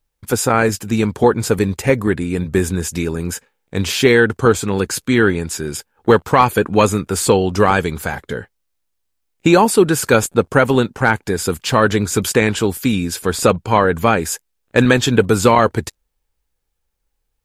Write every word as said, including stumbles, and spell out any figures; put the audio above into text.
emphasized the importance of integrity in business dealings and shared personal experiences where profit wasn't the sole driving factor. He also discussed the prevalent practice of charging substantial fees for subpar advice and mentioned a bizarre potential